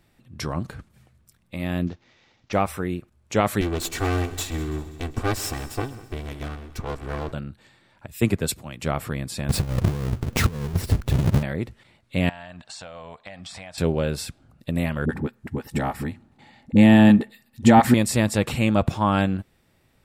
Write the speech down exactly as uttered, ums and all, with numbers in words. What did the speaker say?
drunk, and Joffrey Joffrey was trying to impress Sansa, being a young twelve-year-old, and I think at this point Joffrey and Sansa were betrothed to be married, and so and Sansa was enamored with, with Joffrey, and Joffrey and Sansa came upon